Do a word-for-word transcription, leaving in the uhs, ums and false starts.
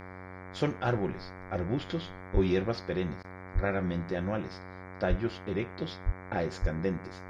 Son árboles, arbustos o hierbas perennes, raramente anuales, tallos erectos a escandentes,